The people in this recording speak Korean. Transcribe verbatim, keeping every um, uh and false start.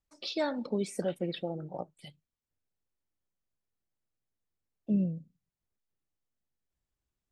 허스키한 보이스를 되게 좋아하는 것 같아. 음.